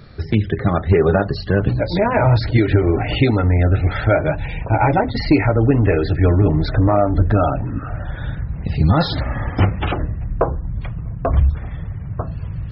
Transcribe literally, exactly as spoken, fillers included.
the thief to come up here without disturbing us. May I ask you to humour me a little further? I'd like to see how the windows of your rooms command the garden. If you must.